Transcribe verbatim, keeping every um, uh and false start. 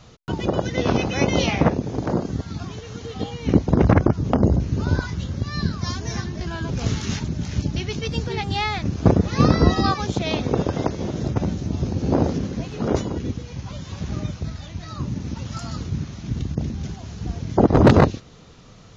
Bibit-bitin ko lang yan. Kumuha ko shell.